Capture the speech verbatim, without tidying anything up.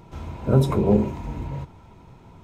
That's cool.